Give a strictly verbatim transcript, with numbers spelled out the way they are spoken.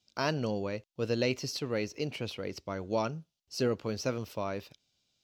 and Norway were the latest to raise interest rates by one, zero point seven five,